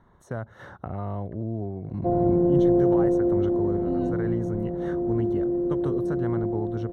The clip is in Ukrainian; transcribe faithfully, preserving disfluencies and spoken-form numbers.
у інших девайсах, там вже коли зарелізані вони є. Тобто це для мене було дуже